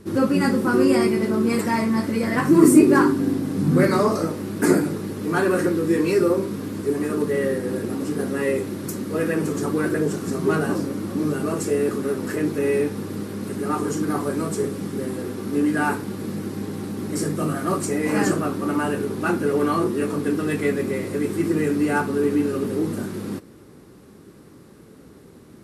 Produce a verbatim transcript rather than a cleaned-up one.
¿Qué opina tu familia de que te conviertas en una estrella de la música? Bueno, mi madre, por ejemplo, tiene miedo. Tiene miedo porque la música trae, puede traer muchas cosas buenas, trae muchas cosas malas. Mundo de la noche, joder con gente, el trabajo es un trabajo de noche. De, mi vida es en torno a la noche, claro. Eso para una madre preocupante, pero bueno, yo contento de que, de que es difícil hoy en día poder vivir de lo que te gusta.